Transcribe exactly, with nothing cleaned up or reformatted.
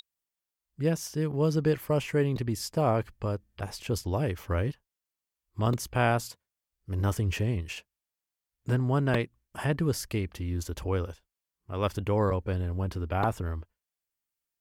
Yes, it was a bit frustrating to be stuck, but that's just life, right? Months passed, and nothing changed. Then one night, I had to escape to use the toilet. I left the door open and went to the bathroom.